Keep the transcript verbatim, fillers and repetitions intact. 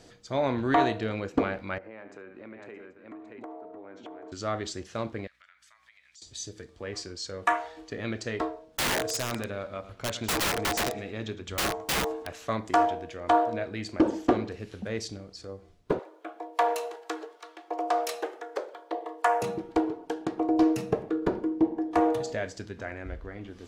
So all I'm really doing with my, my hand to imitate, imitate multiple instruments is obviously thumping it, but I'm thumping it in specific places. So to imitate the sound that a, a percussionist is when he's hitting the edge of the drum, I thump the edge of the drum, and that leaves my thumb to hit the bass note. So. Just adds to the dynamic range of the